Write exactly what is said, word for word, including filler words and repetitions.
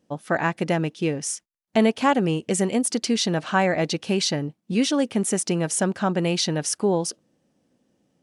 for academic use. An academy is an institution of higher education, usually consisting of some combination of schools